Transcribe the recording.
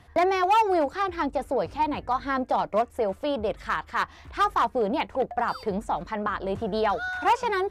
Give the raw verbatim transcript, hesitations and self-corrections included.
และแม้ว่าวิวข้างทางจะสวยแค่ไหนก็ห้ามจอดรถเซลฟี่เด็ดขาดค่ะถ้าฝ่าฝืนเนี่ยถูกปรับถึง สองพัน บาทเลยทีเดียวเพราะฉะนั้น